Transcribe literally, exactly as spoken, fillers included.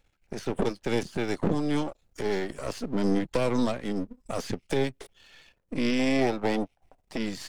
Eso fue el trece de junio, eh, me invitaron, a, in, acepté, y el veintiséis